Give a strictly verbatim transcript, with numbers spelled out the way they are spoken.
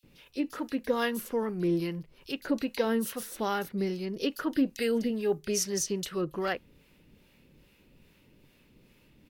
It could be going for a million. It could be going for five million. It could be building your business into a great